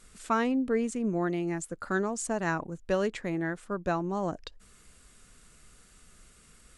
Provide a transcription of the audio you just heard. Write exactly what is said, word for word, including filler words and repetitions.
Fine breezy morning as the Colonel set out with Billy Traynor for Belmullet.